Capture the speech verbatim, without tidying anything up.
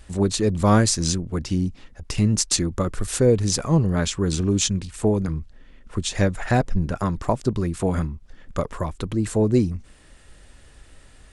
which advises what he attends to, but preferred his own rash resolution before them, which have happened unprofitably for him, but profitably for thee.